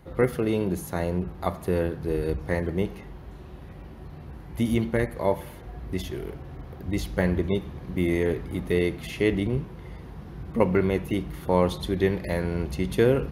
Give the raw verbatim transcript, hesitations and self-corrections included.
prevalent the sign after the pandemic. The impact of this, this pandemic be it a shading problematic for students and teachers